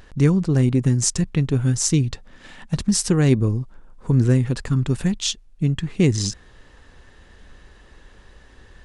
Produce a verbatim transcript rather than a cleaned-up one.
The old lady then stepped into her seat, and Mister Abel, whom they had come to fetch, into his.